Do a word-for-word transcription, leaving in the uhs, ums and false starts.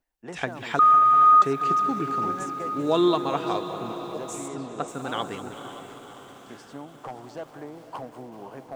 حق الحلقة شيء كتبوا بالكومنتس والله ما راح أقول قسما عظيما.